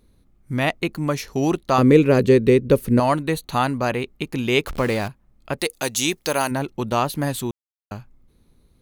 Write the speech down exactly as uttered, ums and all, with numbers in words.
ਮੈਂ ਇੱਕ ਮਸ਼ਹੂਰ ਤਾਮਿਲ ਰਾਜੇ ਦੇ ਦਫ਼ਨਾਉਣ ਦੇ ਸਥਾਨ ਬਾਰੇ ਇੱਕ ਲੇਖ ਪੜ੍ਹਿਆ ਅਤੇ ਅਜੀਬ ਤਰ੍ਹਾਂ ਨਾਲ ਉਦਾਸ ਮਹਿਸੂਸ ਕੀਤਾ।